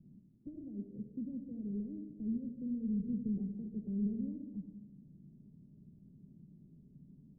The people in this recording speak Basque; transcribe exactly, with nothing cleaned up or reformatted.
Zerbait eskutatuarena, saliesten nahi dituzun bazterketa ondorioak